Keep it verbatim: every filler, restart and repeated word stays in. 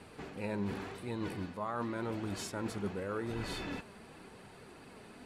And in environmentally sensitive areas,